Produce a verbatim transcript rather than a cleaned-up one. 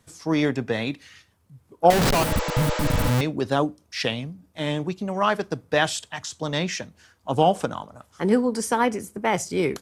freer debate, all sides without shame, and we can arrive at the best explanation of all phenomena. And who will decide it's the best? You.